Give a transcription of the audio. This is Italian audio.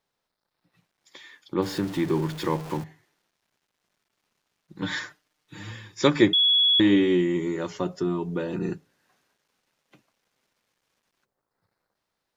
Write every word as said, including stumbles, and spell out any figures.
L'ho sentito purtroppo. So che ha fatto bene.